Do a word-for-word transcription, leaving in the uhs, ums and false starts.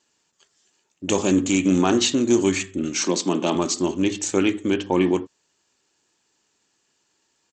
Doch entgegen manchen Gerüchten schloss man damals noch nicht völlig mit Hollywood